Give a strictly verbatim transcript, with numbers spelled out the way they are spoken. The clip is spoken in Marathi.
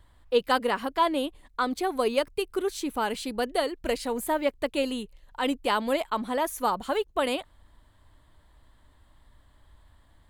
एका ग्राहकाने आमच्या वैयक्तिकृत शिफारशीबद्दल प्रशंसा व्यक्त केली आणि त्यामुळे आम्हाला स्वाभाविकपणे